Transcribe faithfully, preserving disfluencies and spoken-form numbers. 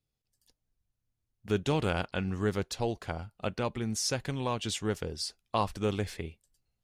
The Dodder and River Tolka are Dublin's second largest rivers, after the Liffey.